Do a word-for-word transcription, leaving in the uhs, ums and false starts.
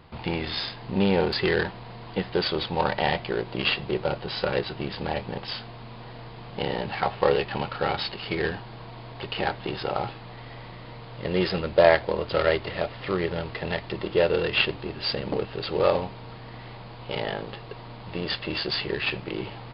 these Neos here, if this was more accurate, these should be about the size of these magnets, and how far they come across to here to cap these off. And these in the back, well, it's alright to have three of them connected together. They should be the same width as well. And these pieces here should be